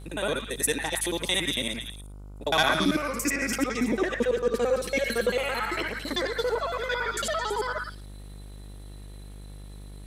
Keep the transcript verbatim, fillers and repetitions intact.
It's an actual candy cane. Wow.